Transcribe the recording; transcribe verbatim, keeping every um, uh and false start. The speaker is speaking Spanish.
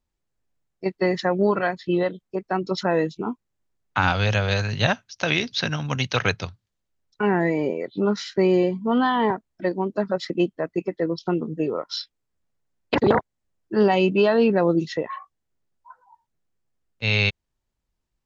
que te desaburras y ver qué tanto sabes, ¿no? A ver, a ver, ya, está bien, suena un bonito reto. A ver, no sé, una pregunta facilita, a ti que te gustan los libros. ¿Quién escribió La Ilíada y la Odisea?